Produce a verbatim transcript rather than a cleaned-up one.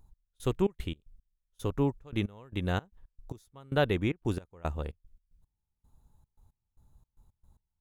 চতুৰ্থী চতুৰ্থ দিনৰ দিনা কুষ্মাণ্ডা দেৱীৰ পূজা কৰা হয়।